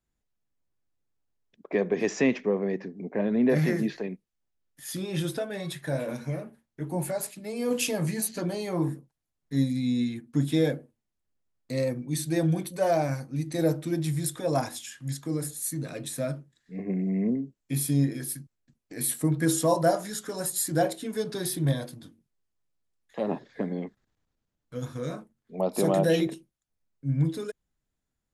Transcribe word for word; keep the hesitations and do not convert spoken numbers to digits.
Porque é recente, provavelmente. O cara nem É, deve ter re- visto ainda. sim, justamente, cara. Aham. Eu confesso que nem eu tinha visto também, eu, e, porque é, isso daí é muito da literatura de viscoelástico, viscoelasticidade, sabe? Uhum. Esse, esse, esse foi um pessoal da viscoelasticidade que inventou esse método. Caraca, meu. Aham. Só que Matemática. daí, muito